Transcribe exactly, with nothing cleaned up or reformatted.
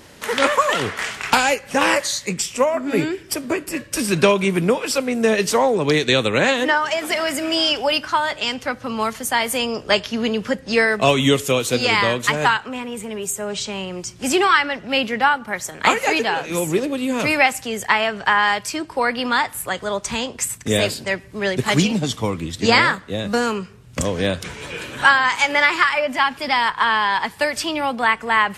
No. I, that's extraordinary. Mm-hmm. So, but does the dog even notice? I mean, it's all the way at the other end. No, it's, it was me, what do you call it, anthropomorphizing? Like you, when you put your... Oh, your thoughts into yeah, the dog's head? I thought, man, he's going to be so ashamed. Because you know I'm a major dog person. I have oh, three dogs. Oh, really? What do you have? Three rescues. I have uh, two corgi mutts, like little tanks. Yes. They, they're really the pudgy. The Queen has corgis, do you yeah. know? Yeah. Boom. Oh, yeah. Uh, and then I, I adopted a thirteen-year-old black lab